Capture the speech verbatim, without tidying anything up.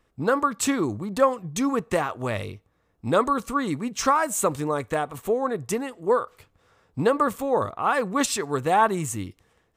Number two, we don't do it that way. Number three, we tried something like that before and it didn't work. Number four, I wish it were that easy.